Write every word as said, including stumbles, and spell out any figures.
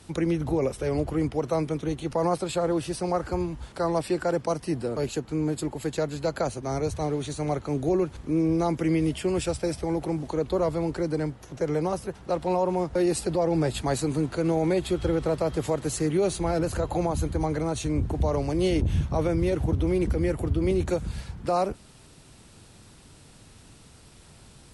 Am primit gol, asta e un lucru important pentru echipa noastră și am reușit să marcăm cam la fiecare partidă, exceptând meciul cu F C Argeș de acasă, dar în rest am reușit să marcăm goluri, n-am primit niciunul și asta este un lucru îmbucurător, avem încredere în puterile noastre, dar până la urmă este doar un meci, mai sunt încă nouă meciuri, trebuie tratate foarte serios, mai ales că acum suntem angrenați și în Cupa României, avem miercuri, duminică, miercuri, duminică, dar